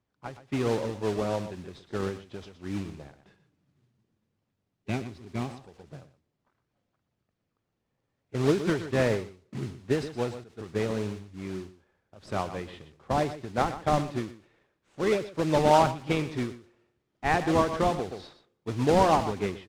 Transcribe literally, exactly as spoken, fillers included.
I feel overwhelmed and discouraged just reading that. That was the gospel for them. In Luther's day, this was the prevailing view of salvation. Christ did not come to free us from the law. He came to add to our troubles with more obligations.